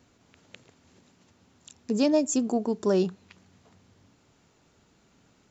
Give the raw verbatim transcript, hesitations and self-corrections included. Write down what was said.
где найти google play